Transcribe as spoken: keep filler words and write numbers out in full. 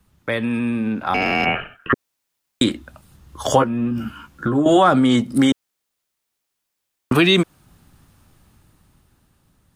เป็นคนรู้ว่ามีมีพื้นที่